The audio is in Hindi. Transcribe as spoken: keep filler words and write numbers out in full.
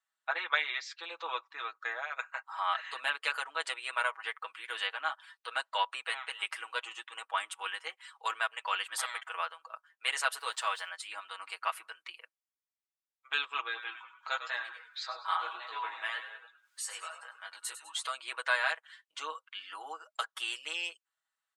अरे भाई इसके लिए तो वक्त ही वक्त है यार। हाँ, तो मैं क्या करूंगा, जब ये हमारा प्रोजेक्ट कंप्लीट हो जाएगा ना, तो मैं कॉपी पेन पे लिख लूंगा जो जो तूने पॉइंट्स बोले थे, और मैं अपने कॉलेज में सबमिट करवा दूंगा। मेरे हिसाब से तो अच्छा हो जाना चाहिए, हम दोनों की काफी बनती है। बिल्कुल भाई बिल्कुल, करते हैं साथ में, कर लेंगे बढ़िया। मैं सही बात है, मैं तुझसे पूछता हूँ, ये बता यार, जो लोग अकेले